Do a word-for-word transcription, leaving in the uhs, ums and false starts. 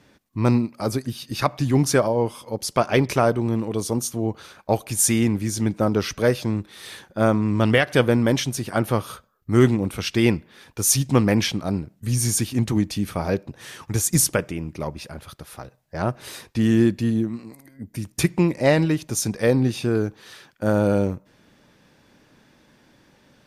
Man, also ich, ich habe die Jungs ja auch, ob es bei Einkleidungen oder sonst wo, auch gesehen, wie sie miteinander sprechen. Ähm, man merkt ja, wenn Menschen sich einfach mögen und verstehen, das sieht man Menschen an, wie sie sich intuitiv verhalten. Und das ist bei denen, glaube ich, einfach der Fall. Ja, die, die, die ticken ähnlich, das sind ähnliche, äh,